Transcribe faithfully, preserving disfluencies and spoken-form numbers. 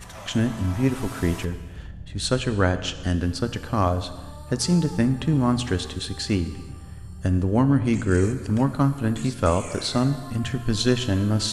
Passionate and beautiful creature, to such a wretch and in such a cause, had seemed a thing too monstrous to succeed, and the warmer he grew, the more confident he felt that some interposition must